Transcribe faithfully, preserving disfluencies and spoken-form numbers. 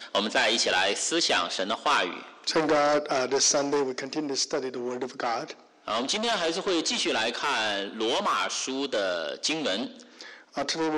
我们再一起来思想神的话语。Thank God, uh, this Sunday we continue to study the Word of God. 啊，我们今天还是会继续来看罗马书的经文。Uh, today